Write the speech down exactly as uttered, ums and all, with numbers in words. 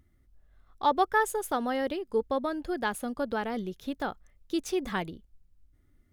ଅବକାଶ ସମୟରେ ଗୋପବନ୍ଧୁ ଦାସଙ୍କ ଦ୍ୱାରା ଲିଖିତ କିଛି ଧାଡ଼ି